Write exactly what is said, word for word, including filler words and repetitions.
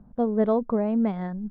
The Little Gray Man.